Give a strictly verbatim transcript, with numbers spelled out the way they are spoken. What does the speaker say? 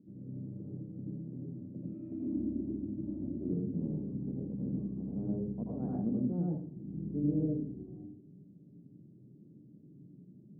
All right, I'm going to try. Thing is,